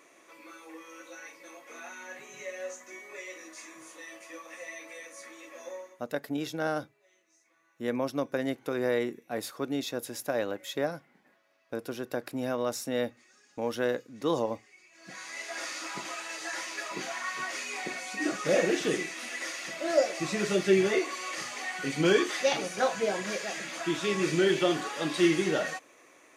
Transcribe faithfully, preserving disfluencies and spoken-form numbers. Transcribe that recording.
A tá knižná je možno pre niektorých aj, aj schodnejšia cesta, aj lepšia, pretože tá kniha vlastne môže dlho Yeah, is she? You see this on T V? These moves? Yeah, not me on here. Do you see these moves on, on T V though?